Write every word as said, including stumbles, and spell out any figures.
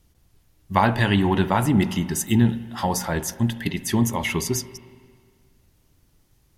Wahlperiode war sie Mitglied des Innen-, Haushalts- und Petitionsausschusses.